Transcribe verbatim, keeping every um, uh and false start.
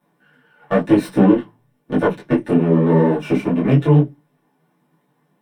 artistul, de fapt pictorul Șușu Dumitru,